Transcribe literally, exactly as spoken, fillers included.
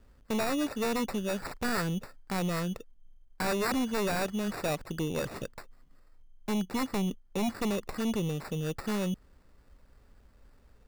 When I was ready to respond, Armand, I would have allowed myself to be worshipped, and given infinite tenderness in return.